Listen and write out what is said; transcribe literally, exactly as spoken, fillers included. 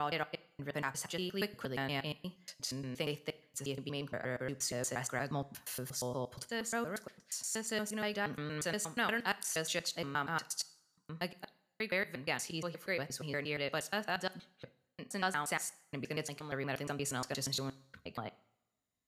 it in the passage quickly and think that it be made for groups as grad multiple this so so you know I don't no I don't access just a mom like very gas he's like free so here near it but it's not sounds and because it's like I'm reading that things on B S N L just doing like